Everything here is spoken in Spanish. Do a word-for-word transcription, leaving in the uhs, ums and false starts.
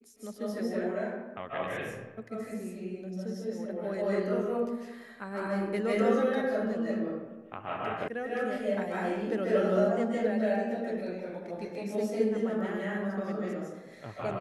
No estoy ¿No estoy segura. segura? Aguacaliza. Creo que sí, no estoy segura. O el O el otro. otro, Ay, ay, el el otro es otro de Cartoon Cartoon Network. Network. Ajá, pero Creo Creo que que ahí, ahí, pero lo, pero lo lo dan dan temprano, temprano, tienen que, que como que tipo tipo seis de seis la de la mañana, mañana, más o más o menos, menos. ajá. cuando